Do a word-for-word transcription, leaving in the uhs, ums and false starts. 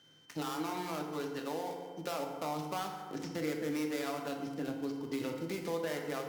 članom to je zelo ta obtožba, sicer je premier dejal, da bi se lahko zgodilo tudi to, da je